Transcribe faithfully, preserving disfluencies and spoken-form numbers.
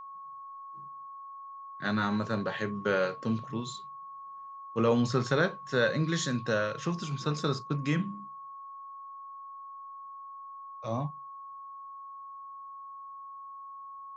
انا عامه بحب آه، توم كروز. ولو مسلسلات آه، انجليش، انت شفتش مسلسل سكوت جيم؟ اه.